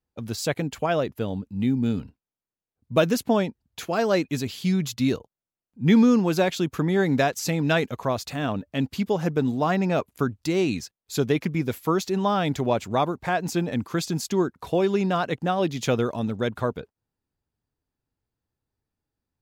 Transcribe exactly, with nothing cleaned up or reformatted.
of the second Twilight film, New Moon. By this point, Twilight is a huge deal. New Moon was actually premiering that same night across town, and people had been lining up for days so they could be the first in line to watch Robert Pattinson and Kristen Stewart coyly not acknowledge each other on the red carpet.